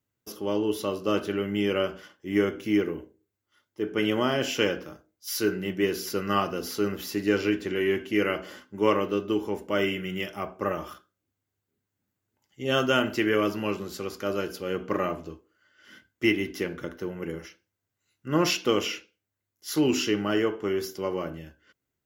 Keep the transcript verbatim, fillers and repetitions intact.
хвалу Создателю мира Йокиру. Ты понимаешь это, Сын Небес Сенада, сын Вседержителя Йокира, города духов по имени Апрах? Я дам тебе возможность рассказать свою правду перед тем, как ты умрешь. Ну что ж, слушай мое повествование.